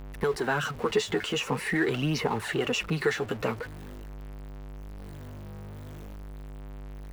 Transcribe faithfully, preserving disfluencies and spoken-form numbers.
speelt de wagen korte stukjes van Vuur Elise af via de speakers op het dak.